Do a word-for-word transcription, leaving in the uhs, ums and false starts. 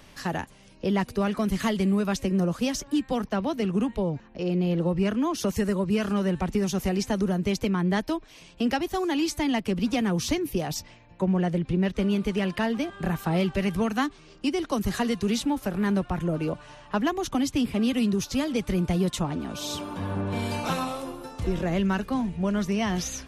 Jara, el actual concejal de Nuevas Tecnologías y portavoz del grupo en el gobierno, socio de gobierno del Partido Socialista durante este mandato, encabeza una lista en la que brillan ausencias, como la del primer teniente de alcalde, Rafael Pérez Borda, y del concejal de turismo, Fernando Parlorio. Hablamos con este ingeniero industrial de treinta y ocho años. Israel Marco, buenos días.